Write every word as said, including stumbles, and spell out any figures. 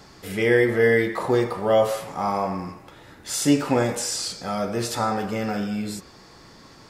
Very, very quick, rough um, sequence. Uh, this time again I used